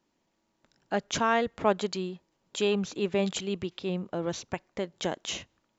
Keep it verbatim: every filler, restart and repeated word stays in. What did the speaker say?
A child prodigy, James eventually became a respected judge.